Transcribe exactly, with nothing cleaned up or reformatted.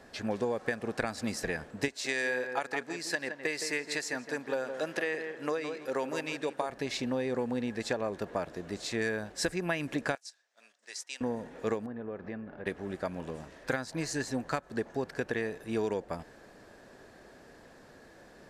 și Moldova pentru Transnistria. Deci ar trebui să ne pese ce se întâmplă între noi românii de o parte și noi românii de cealaltă parte. Deci să fim mai implicați în destinul românilor din Republica Moldova. Transnistria este un cap de pod către Europa.